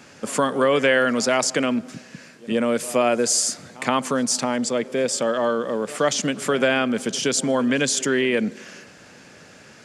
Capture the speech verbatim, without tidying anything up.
the front row there and was asking them, you know, if uh, this conference times like this are, are a refreshment for them, if it's just more ministry. And